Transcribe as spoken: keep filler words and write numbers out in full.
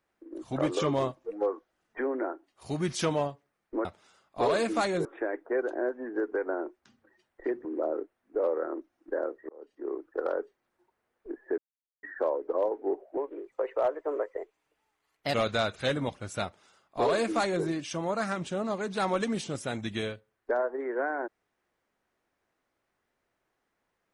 خوبید شما؟ جونم. خوبید شما؟ آقای فیاضی شکر عزیز دلم خدمت دارم در رادیو، چقدر شاداب و خوبی، خوشحالتون باشه. ارادت، خیلی مخلصم. آقای فیاضی شما رو همچنان آقای جمالی میشناسن دیگه؟ دقیقاً.